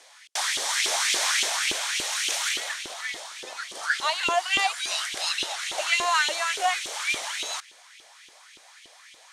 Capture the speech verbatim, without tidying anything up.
Are you alright? Yeah, are you alright?